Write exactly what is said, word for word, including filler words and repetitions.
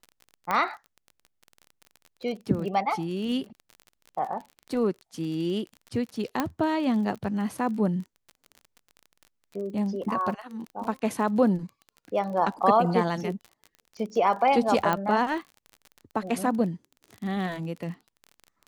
Hah? Cuci, gimana? Cuci. Uh-uh. Cuci. Cuci apa yang nggak pernah sabun? Cuci yang nggak pernah pakai sabun. Yang nggak. Aku ketinggalan oh, cuci, kan. Cuci apa yang nggak pernah? Cuci apa pakai uh-huh. sabun? Nah, gitu.